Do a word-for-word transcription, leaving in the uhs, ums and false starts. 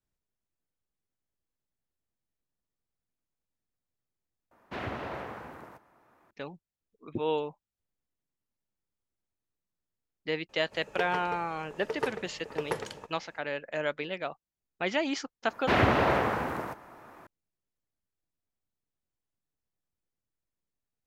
Então, eu vou. Deve ter até pra. Deve ter pra P C também. Nossa, cara, era, era bem legal. Mas é isso, tá ficando.